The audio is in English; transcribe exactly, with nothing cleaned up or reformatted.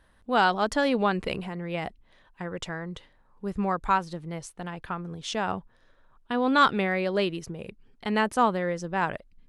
Well, I'll tell you one thing, Henriette, I returned, with more positiveness than I commonly show. I will not marry a lady's maid, and that's all there is about it.